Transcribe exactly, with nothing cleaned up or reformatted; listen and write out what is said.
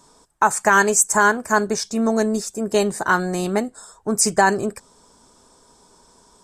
Afghanistan kann Bestimmungen nicht in Genf annehmen und sie dann in